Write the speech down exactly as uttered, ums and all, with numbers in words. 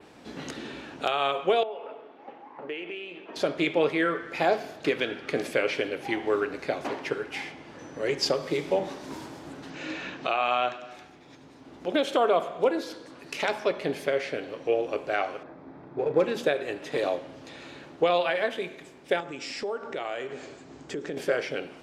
Uh, well, maybe some people here have given confession if you were in the Catholic Church, right? Some people. Uh, we're going to start off, what is Catholic confession all about? Well, what does that entail? Well, I actually found the short guide to confession.